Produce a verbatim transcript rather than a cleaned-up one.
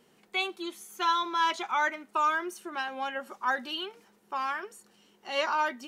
Thank you so much, Arden Farms, for my wonderful Ardeen Farms, A R D